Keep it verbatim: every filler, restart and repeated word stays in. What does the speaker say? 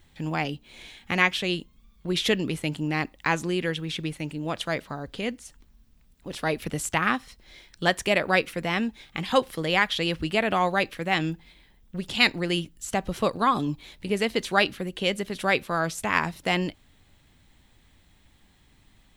way. And actually, we shouldn't be thinking that. As leaders, we should be thinking what's right for our kids, what's right for the staff. Let's get it right for them. And hopefully, actually, if we get it all right for them, we can't really step a foot wrong. Because if it's right for the kids, if it's right for our staff, then